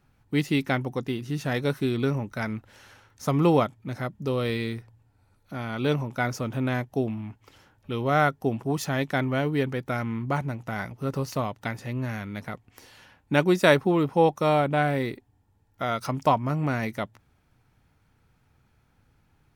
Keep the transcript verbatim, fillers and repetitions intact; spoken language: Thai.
วิธีการปกติที่ใช้ก็คือเรื่องของการสำรวจนะครับโดยเรื่องของการสนทนากลุ่มหรือว่ากลุ่มผู้ใช้การแวะเวียนไปตามบ้านต่างๆเพื่อทดสอบการใช้งานนะครับนักวิจัยผู้บริโภคก็ได้คำตอบมากมายกับ